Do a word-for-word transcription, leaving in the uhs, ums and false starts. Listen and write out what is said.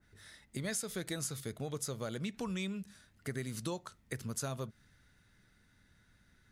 אם יש ספק, אין ספק, כמו בצבא, למי פונים כדי לבדוק את מצב